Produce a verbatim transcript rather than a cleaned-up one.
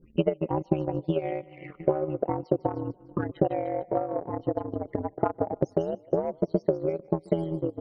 either you answering them here, or we've answered them on Twitter, or we'll answer them in like a proper episode, or if it's just a weird question, we've